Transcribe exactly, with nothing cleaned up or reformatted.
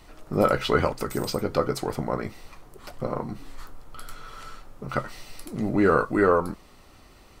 And that actually helped. That gave us like a ducat's worth of money. Um, okay. We are, we are